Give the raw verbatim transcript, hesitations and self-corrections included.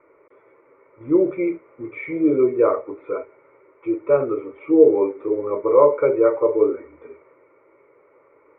Yuki uccide lo Yakuza gettando sul suo volto una brocca di acqua bollente.